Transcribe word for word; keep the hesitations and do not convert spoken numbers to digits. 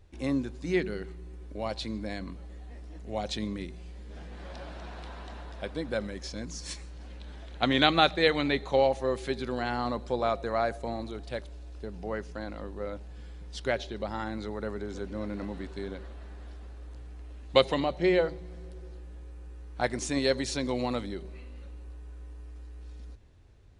in the theater watching them watching me. I think that makes sense. I mean, I'm not there when they call for a fidget around or pull out their iPhones or text their boyfriend or uh, scratch their behinds or whatever it is they're doing in the movie theater. But from up here, I can see every single one of you.